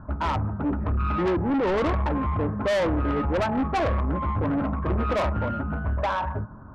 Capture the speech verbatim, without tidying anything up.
Abbi, due di loro ai Festoni e Giovanni Salemi sono i nostri microfoni. Start!